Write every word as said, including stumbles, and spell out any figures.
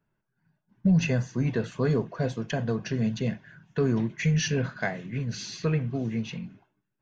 目前服役的所有快速战斗支援舰都由军事海运司令部运行。